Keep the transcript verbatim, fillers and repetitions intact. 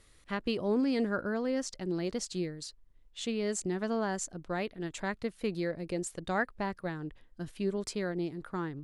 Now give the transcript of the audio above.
Happy only in her earliest and latest years, she is, nevertheless, a bright and attractive figure against the dark background of feudal tyranny and crime.